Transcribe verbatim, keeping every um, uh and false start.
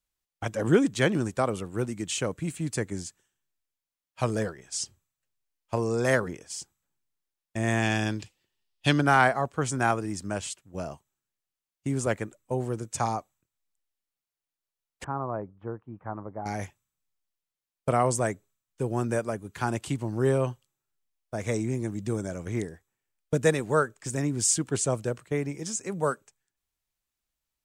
I, I really genuinely thought it was a really good show. Pete Fiutak is hilarious. Hilarious. And him and I, our personalities meshed well. He was like an over-the-top, kind of like jerky kind of a guy. But I was like the one that like would kind of keep him real. Like, hey, you ain't going to be doing that over here. But then it worked because then he was super self-deprecating. It just, it worked.